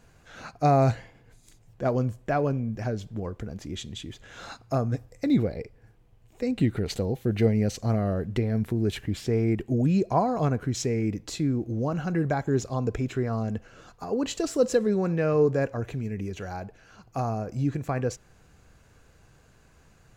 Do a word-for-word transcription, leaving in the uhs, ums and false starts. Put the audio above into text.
Uh, that one, that one has more pronunciation issues. Um, anyway, thank you, Crystal, for joining us on our Damn Foolish Crusade. We are on a crusade to one hundred backers on the Patreon, uh, which just lets everyone know that our community is rad. Uh, you can find us